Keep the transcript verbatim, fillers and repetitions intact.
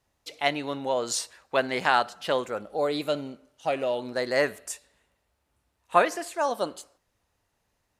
anyone was when they had children, or even how long they lived. How is this relevant?